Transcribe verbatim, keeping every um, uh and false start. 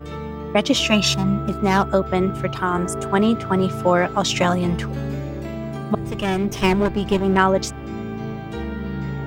Registration is now open for Tom's twenty twenty-four Australian tour. Once again, Tam will be giving knowledge